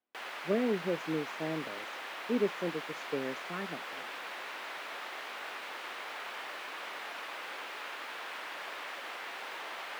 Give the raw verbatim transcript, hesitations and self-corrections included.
Wearing his new sandals, he descended the stairs silently.